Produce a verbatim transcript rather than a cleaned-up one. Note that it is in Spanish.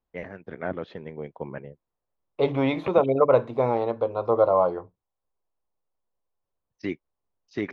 es entrenarlo sin ningún inconveniente. El jiu-jitsu también lo practican allá en el Bernardo Caraballo. Sí, sí,